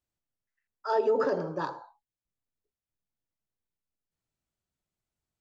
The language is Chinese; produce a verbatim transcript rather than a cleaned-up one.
呃，有可能的。